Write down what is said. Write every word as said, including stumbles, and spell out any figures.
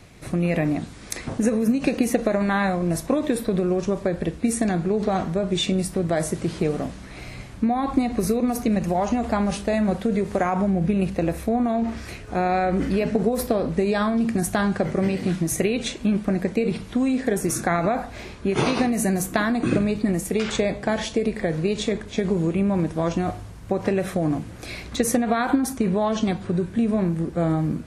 telefoniranje. Za voznike, ki se pa ravnajo v nasprotju s to določbo, pa je predpisana globa v višini sto dvajset evrov. Motnje pozornosti med vožnjo, kamor štejemo tudi uporabo mobilnih telefonov, je pogosto dejavnik nastanka prometnih nesreč in po nekaterih tujih raziskavah je tveganje za nastanek prometne nesreče kar štirikrat večje, če govorimo med vožnjo po telefonu. Če se nevarnosti vožnje pod vplivom